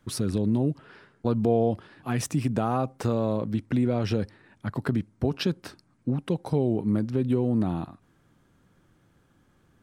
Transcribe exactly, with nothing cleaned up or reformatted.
sezónnou, lebo aj z tých dát vyplýva, že ako keby počet útokov medveďov na